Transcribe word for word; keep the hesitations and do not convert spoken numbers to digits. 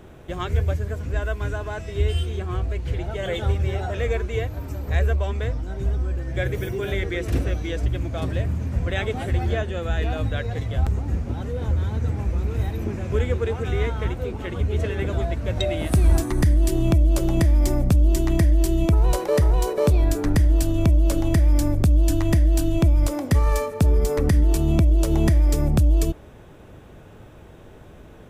यहाँ के बसेस का सबसे ज़्यादा मज़ा बात ये है कि यहाँ पे खिड़कियाँ रहती नहीं है, भले गर्दी है एज अ बॉम्बे गर्दी बिल्कुल नहीं है बी एस टी से बी एस टी के मुकाबले, बट यहाँ की खिड़कियाँ जो है आई लव दैट, खिड़कियाँ पूरी की पूरी खुली है, खिड़की खिड़की पीछे लेने का कोई दिक्कत ही नहीं है।